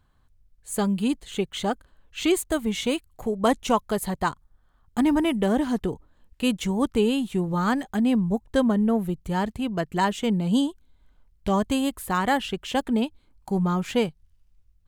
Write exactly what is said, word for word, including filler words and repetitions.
સંગીત શિક્ષક શિસ્ત વિશે ખૂબ જ ચોક્કસ હતા અને મને ડર હતો કે જો તે યુવાન અને મુક્ત મનનો વિદ્યાર્થી બદલાશે નહીં તો તે એક સારા શિક્ષકને ગુમાવશે.